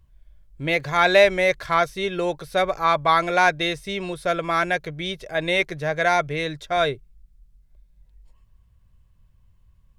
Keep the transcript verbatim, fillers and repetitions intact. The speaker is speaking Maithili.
मेघालयमे खासी लोकसभ आ बाङ्ग्लादेशी मुसलमानक बीच अनेक झगड़ा भेल छै।